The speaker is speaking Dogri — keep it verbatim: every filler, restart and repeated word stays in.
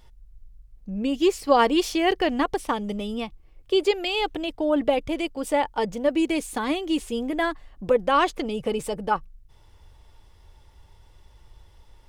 मिगी सोआरी शेयर करना पसंद नेईं ऐ की जे में अपने कोल बैठे दे कुसै अजनबी दे साहें गी सींघना बर्दाश्त नेईं करी सकदा।